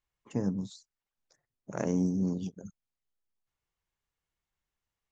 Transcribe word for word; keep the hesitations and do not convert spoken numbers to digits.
anos. Aí